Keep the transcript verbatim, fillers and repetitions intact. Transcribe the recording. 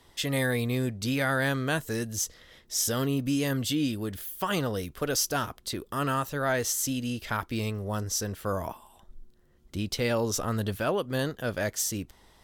revolutionary new D R M methods, Sony B M G would finally put a stop to unauthorized C D copying once and for all. Details on the development of X C